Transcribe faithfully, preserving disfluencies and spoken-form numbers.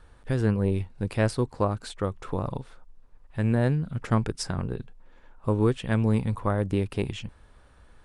Presently the castle clock struck twelve, and then a trumpet sounded, of which Emily inquired the occasion.